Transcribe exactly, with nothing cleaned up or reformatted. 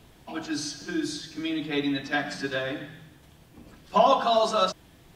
which is who's communicating the text today, Paul calls us